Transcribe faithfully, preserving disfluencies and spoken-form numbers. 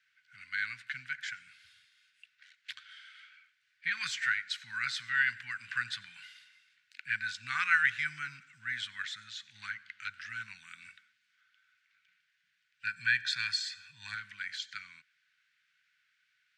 and a man of conviction. He illustrates for us a very important principle. It is not our human resources like adrenaline that makes us lively stone.